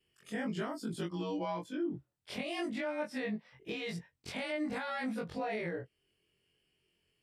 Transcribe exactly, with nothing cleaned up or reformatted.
Cam Johnson took a little while, too. Cam Johnson is ten times the player